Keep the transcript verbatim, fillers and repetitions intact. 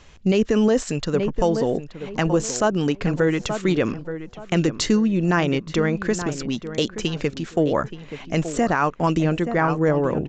Nathan listened to the Nathan proposal to the and proposal was suddenly converted to freedom, converted to freedom. And the two united during Christmas week, eighteen fifty-four, and set out on the Underground Railroad.